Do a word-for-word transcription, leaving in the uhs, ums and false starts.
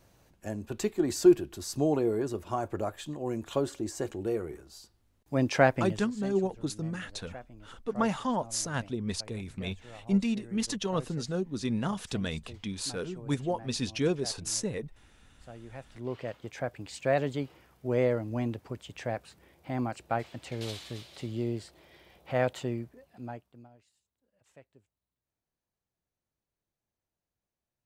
and particularly suited to small areas of high production or in closely settled areas. When trapping I don't know what was the matter, but my heart sadly misgave me. Indeed, Mister Jonathan's note was enough to make it do so, with what Missus Jervis had said. So you have to look at your trapping strategy, where and when to put your traps, how much bait material to, to use, how to make the most effective